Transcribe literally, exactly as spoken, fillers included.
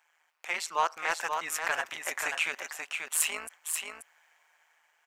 page load method is gonna be executed. Execute. Since since